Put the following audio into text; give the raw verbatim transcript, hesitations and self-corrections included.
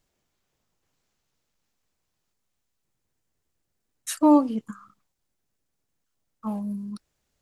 추억이다. 어,